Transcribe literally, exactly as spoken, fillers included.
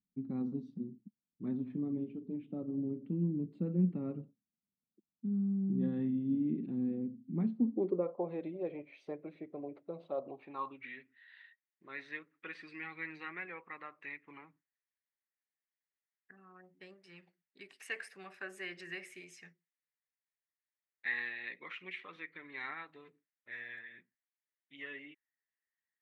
Em casa, sim. Mas ultimamente eu tenho estado muito, muito sedentário. E Hum, aí, é, mais por conta da correria, a gente sempre fica muito cansado no final do dia. Mas eu preciso me organizar melhor para dar tempo, né? ah, entendi. E o que que você costuma fazer de exercício? É, gosto muito de fazer caminhada, é, e aí